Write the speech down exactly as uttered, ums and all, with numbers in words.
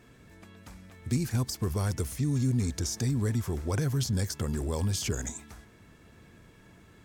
Beef helps provide the fuel you need to stay ready for whatever's next on your wellness journey.